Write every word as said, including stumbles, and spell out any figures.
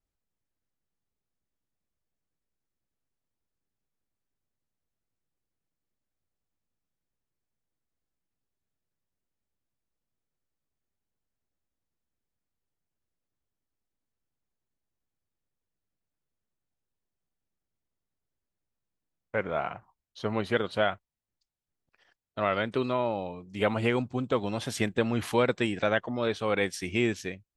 ¿Verdad? Eso es muy cierto. O sea, normalmente uno, digamos, llega a un punto que uno se siente muy fuerte y trata como de sobreexigirse.